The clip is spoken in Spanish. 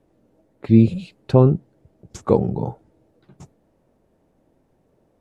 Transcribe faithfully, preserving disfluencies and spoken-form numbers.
Crichton, Congo.